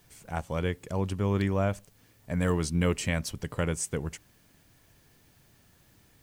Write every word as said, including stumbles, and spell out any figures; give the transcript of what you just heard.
athletic eligibility left, and there was no chance with the credits that were.